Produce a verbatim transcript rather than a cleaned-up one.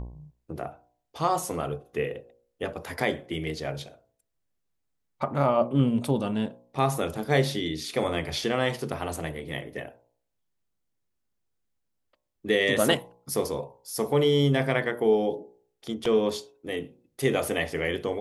なんだ、パーソナルってやっぱ高いってイメージあるじゃん。あら、うん、そうだね。パーソナル高いし、しかもなんか知らない人と話さなきゃいけないみたいな。で、そうだね。そ、そうそう。そこになかなかこう、緊張し、ね、手出せない人がいると思